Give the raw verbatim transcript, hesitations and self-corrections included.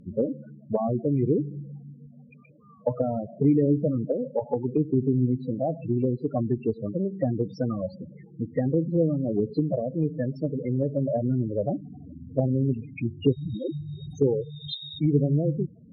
అంటే వాళ్ళతో మీరు ఒక త్రీ లెవెల్స్ అని ఉంటాయి, ఒక్కొక్కటి టూ టూ మినిట్స్ ఉంటాయి. ఆ త్రీ లెవెల్స్ కంప్లీట్ చేసుకుంటే మీకు టెన్ రూపీస్ అని వస్తుంది. మీకు టెన్ రూపీస్ ఏమన్నా వచ్చిన తర్వాత మీ ఫ్రెండ్స్ అక్కడ ఇన్వైట్ అండ్ ఎర్న్ ఉంది కదా, దాన్ని మీరు క్లిక్ చేస్తుంది. సో ఈ విధంగా